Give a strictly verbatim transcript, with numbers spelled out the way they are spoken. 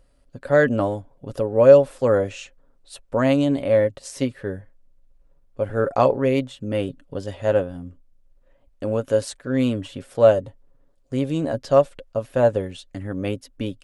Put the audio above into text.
The cardinal, with a royal flourish, sprang in air to seek her, but her outraged mate was ahead of him, and with a scream she fled, leaving a tuft of feathers in her mate's beak.